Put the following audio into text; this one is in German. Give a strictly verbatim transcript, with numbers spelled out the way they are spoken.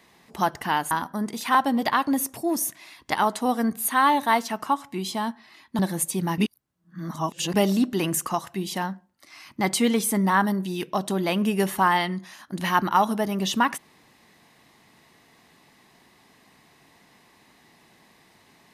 Podcast und ich habe mit Agnes Prus, der Autorin zahlreicher Kochbücher, noch ein anderes Thema über Lieblingskochbücher. Natürlich sind Namen wie Otto Lengi gefallen und wir haben auch über den Geschmack